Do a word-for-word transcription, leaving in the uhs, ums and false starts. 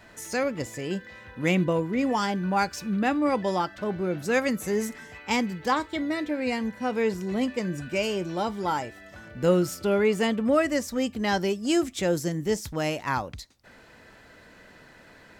surrogacy, Rainbow Rewind marks memorable October observances, and a documentary uncovers Lincoln's gay love life. Those stories and more this week now that you've chosen This Way Out.